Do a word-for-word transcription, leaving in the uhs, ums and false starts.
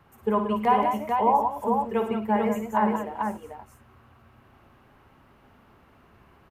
tropicales o subtropicales áridas.